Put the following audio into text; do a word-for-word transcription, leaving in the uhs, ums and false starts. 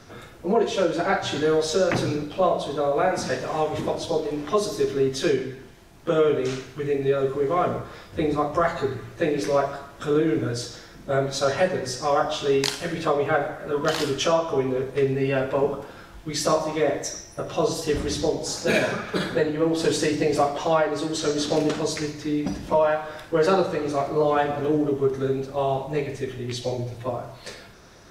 And what it shows is that actually there are certain plants within our landscape that are responding positively to burning within the local environment. Things like bracken, things like kalunas, um, so heathers are actually, every time we have a record of charcoal in the, in the uh, bog, we start to get a positive response there. Then you also see things like pine is also responding positively to fire, whereas other things like lime and alder woodland are negatively responding to fire.